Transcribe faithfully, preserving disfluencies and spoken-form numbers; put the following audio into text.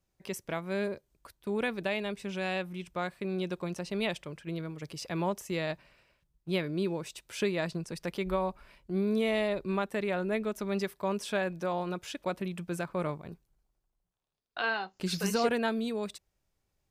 takie sprawy, które wydaje nam się, że w liczbach nie do końca się mieszczą, czyli nie wiem, może jakieś emocje, nie wiem, miłość, przyjaźń, coś takiego niematerialnego, co będzie w kontrze do na przykład liczby zachorowań. A, jakieś w sensie... wzory na miłość.